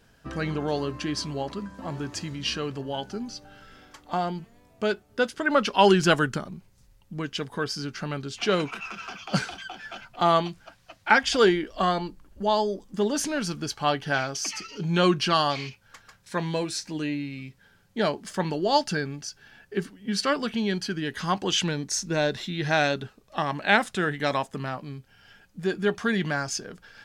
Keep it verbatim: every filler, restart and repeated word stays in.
playing the role of Jason Walton on the T V show The Waltons. Um, but that's pretty much all he's ever done, which, of course, is a tremendous joke. um, actually, um, while the listeners of this podcast know John from mostly, you know, from The Waltons, if you start looking into the accomplishments that he had um, after he got off the mountain, they're pretty massive.